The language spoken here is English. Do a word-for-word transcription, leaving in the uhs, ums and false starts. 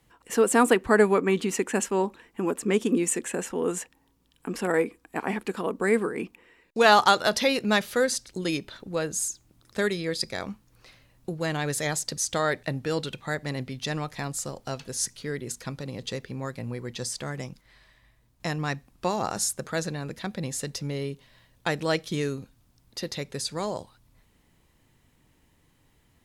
So it sounds like part of what made you successful and what's making you successful is, I'm sorry, I have to call it bravery. Well, I'll, I'll tell you, my first leap was thirty years ago when I was asked to start and build a department and be general counsel of the securities company at J P Morgan. We were just starting. And my boss, the president of the company, said to me, I'd like you to take this role.